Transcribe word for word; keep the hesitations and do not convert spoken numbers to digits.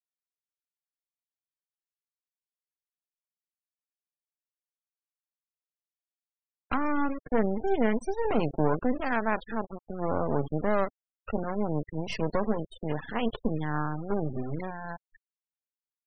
啊，本地人其实美国跟加拿大差不多，我觉得可能我们平时都会去 hiking 啊、露营啊，